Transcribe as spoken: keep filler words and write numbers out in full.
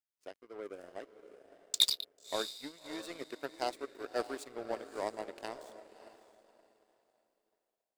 exactly the way that I like it. Are you using a different password for every single one of your online accounts?